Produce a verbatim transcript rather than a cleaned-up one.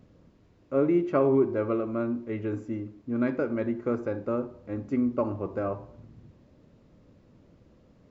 Early Childhood Development Agency United Medicare Centre and Jin Dong Hotel